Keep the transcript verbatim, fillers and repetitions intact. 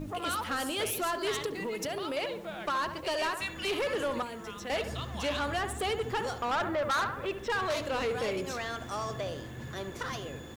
स्थानीय स्वादिष्ट भोजन में पाक कला केहन रोमांच छै जे हमरा सदिखन और लेबाक इच्छा होइत रहैत अछि।